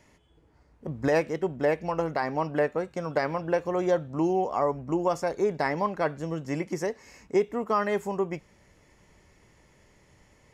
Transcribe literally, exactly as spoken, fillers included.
black এটো black model diamond black হয় কিন্তু ডায়মন্ড ব্ল্যাক হলো ইয়ার ব্লু আর ব্লু আছে এই ডায়মন্ড কার্ড যেমন জিলিকিছে এইটোৰ কাৰণে এই ফোনটো